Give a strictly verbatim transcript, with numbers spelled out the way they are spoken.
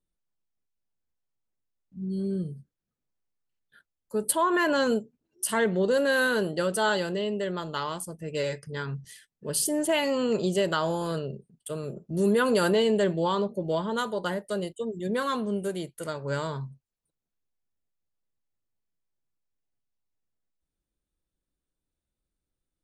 음. 그 처음에는 잘 모르는 여자 연예인들만 나와서 되게 그냥 뭐 신생 이제 나온 좀 무명 연예인들 모아놓고 뭐 하나 보다 했더니 좀 유명한 분들이 있더라고요.